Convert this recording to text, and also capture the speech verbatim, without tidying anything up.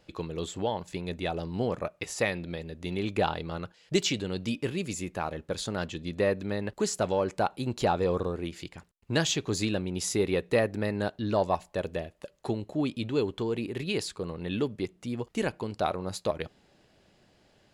come lo Swamp Thing di Alan Moore e Sandman di Neil Gaiman, decidono di rivisitare il personaggio di Deadman, questa volta in chiave orrorifica. Nasce così la miniserie Deadman Love After Death, con cui i due autori riescono nell'obiettivo di raccontare una storia